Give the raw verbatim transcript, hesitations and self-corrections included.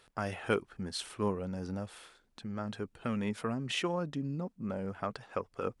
I hope Miss Flora knows enough to mount her pony, for I'm sure I do not know how to help her.